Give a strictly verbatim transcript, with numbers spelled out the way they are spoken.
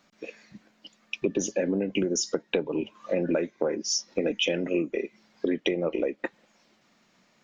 It is eminently respectable and likewise, in a general way, retainer-like.